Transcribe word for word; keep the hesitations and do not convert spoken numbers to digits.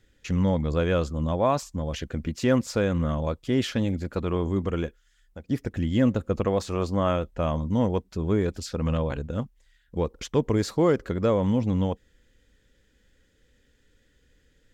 очень много завязано на вас, на вашей компетенции, на локейшене, где, который вы выбрали, на каких-то клиентах, которые вас уже знают, там, ну, вот вы это сформировали, да? Вот, что происходит, когда вам нужно, ну,